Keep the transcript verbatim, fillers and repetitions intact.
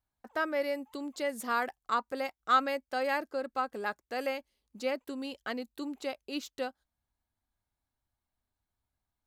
आतां मेरेन तुमचें झाड आपले आंबे तयार करपाक लागतले जे तुमी आनी तुमचे इश्ट